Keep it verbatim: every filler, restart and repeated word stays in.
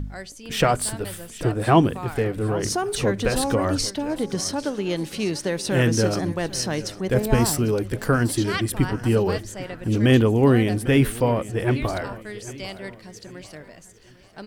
shots to the to the helmet if they have the right. Some churches already started to subtly infuse their services and, um, and websites with that's A I. That's basically like the currency that these people deal with. And the Mandalorians, they fought the Empire. Offers standard customer service.